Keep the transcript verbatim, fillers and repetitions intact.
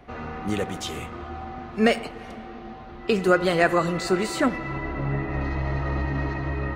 ni la pitié. Mais il doit bien y avoir une solution.